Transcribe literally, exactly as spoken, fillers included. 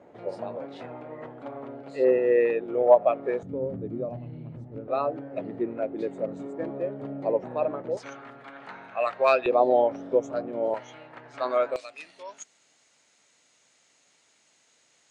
por la noche. Eh, luego, aparte de esto, debido a la malformación cerebral, también tiene una epilepsia resistente a los fármacos, a la cual llevamos dos años dándole tratamiento.